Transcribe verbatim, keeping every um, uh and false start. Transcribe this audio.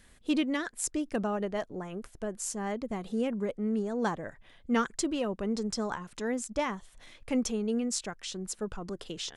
He did not speak about it at length, but said that he had written me a letter, not to be opened until after his death, containing instructions for publication.